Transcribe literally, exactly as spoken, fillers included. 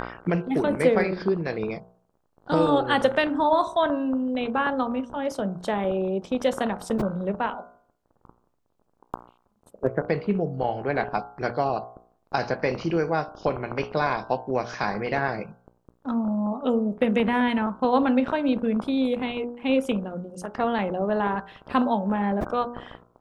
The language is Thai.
มันไม่ฝุ่นไม่ค่อยเจอค่อยขึ้นอะไรเงี้ยเอเอออาจจะอเป็นเพราะว่าคนในบ้านเราไม่ค่อยสนใจที่จะสนับสนุนหรือเปล่าแต่จะเป็นที่มุมมองด้วยแหละครับแล้วก็อาจจะเป็นที่ด้วยว่าคนมันไม่กล้าเพราะกลัวขายไม่ได้อ๋อเออเป็นไปได้เนาะเพราะว่ามันไม่ค่อยมีพื้นที่ให้ให้สิ่งเหล่านี้สักเท่าไหร่แล้วเวลาทำออกมาแล้วก็